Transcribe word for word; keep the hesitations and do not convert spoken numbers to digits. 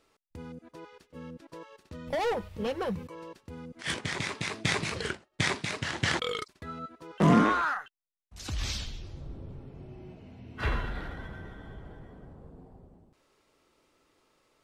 Oh, lemon.